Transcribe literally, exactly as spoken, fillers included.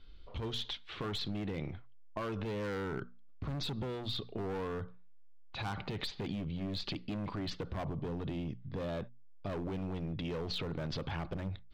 post-first meeting, are there principles or tactics that you've used to increase the probability that a win-win deal sort of ends up happening?